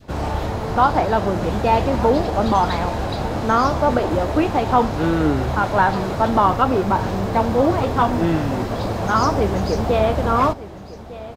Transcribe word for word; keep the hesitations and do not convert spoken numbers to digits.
Có thể là vừa kiểm tra cái vú của con bò nào nó có bị khuyết hay không, ừ. hoặc là con bò có bị bệnh trong vú hay không, ừ. đó thì mình kiểm tra cái đó.